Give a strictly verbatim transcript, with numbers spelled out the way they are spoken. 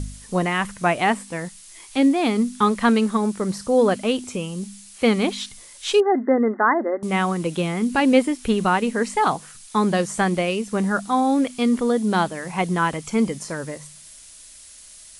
when asked by Esther, and then, on coming home from school at eighteen, finished, she had been invited now and again by Missus Peabody herself on those Sundays when her own invalid mother had not attended service.